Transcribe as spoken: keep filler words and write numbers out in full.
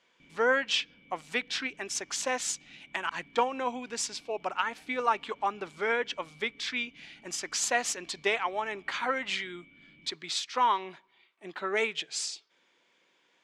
verge of victory and success, and I don't know who this is for, but I feel like you're on the verge of victory and success, and today I want to encourage you to be strong and courageous.